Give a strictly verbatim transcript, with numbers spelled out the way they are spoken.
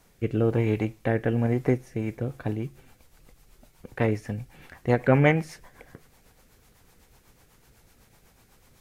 घेतलं होतं हेडिंग टायटलमध्ये तेच आहे, इथं खाली काहीच नाही. त्या कमेंट्स